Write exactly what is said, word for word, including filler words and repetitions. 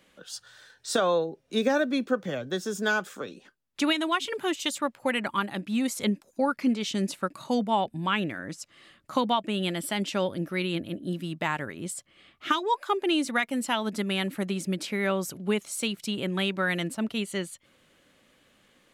So you got to be prepared. This is not free. Joanne, the Washington Post just reported on abuse and poor conditions for cobalt miners, cobalt being an essential ingredient in E V batteries. How will companies reconcile the demand for these materials with safety in labor and, in some cases,